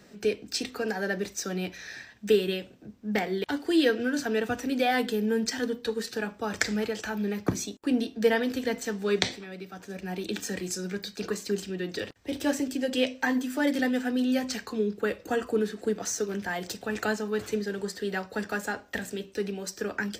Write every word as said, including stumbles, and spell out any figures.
circondata da persone vere, belle, a cui io, non lo so, mi ero fatta un'idea che non c'era tutto questo rapporto, ma in realtà non è così. Quindi veramente grazie a voi perché mi avete fatto tornare il sorriso, soprattutto in questi ultimi due giorni, perché ho sentito che al di fuori della mia famiglia c'è comunque qualcuno su cui posso contare, che qualcosa forse mi sono costruita o qualcosa trasmetto e dimostro anche